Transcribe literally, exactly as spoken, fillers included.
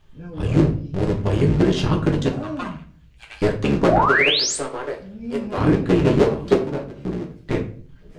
ஐயோ, ஒரு பயங்கர ஷாக் அடிச்சது. எர்த்திங் பண்றதுக்கு பேசாம என் வாழ்க்கையில